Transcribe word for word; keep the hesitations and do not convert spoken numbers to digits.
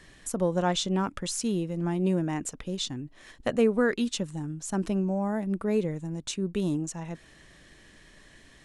Possible that I should not perceive in my new emancipation that they were each of them something more and greater than the two beings I had